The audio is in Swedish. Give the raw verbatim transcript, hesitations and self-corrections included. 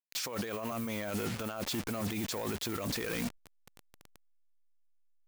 fördelarna med den här typen av digital returhantering.